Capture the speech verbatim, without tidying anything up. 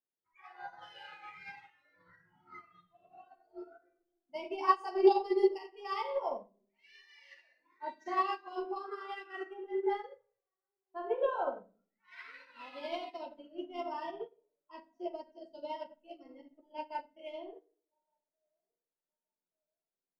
देखिए आप सभी लोग मिल करके आए हो। अच्छा कौन कौन आया करके मिलकर? सभी लोग। अरे तो ठीक है भाई, अच्छे बच्चे सुबह उठ के मंजन खुला करते हैं।